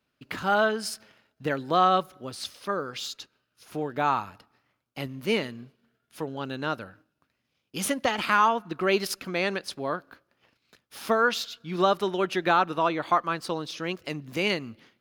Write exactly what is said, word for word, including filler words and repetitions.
because their love was first for God and then for one another. Isn't that how the greatest commandments work? First, you love the Lord your God with all your heart, mind, soul, and strength, and then